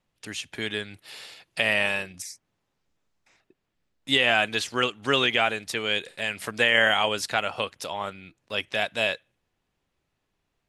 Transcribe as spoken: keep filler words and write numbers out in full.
through Shippuden, and yeah, and just really really got into it. And from there, I was kind of hooked on like that that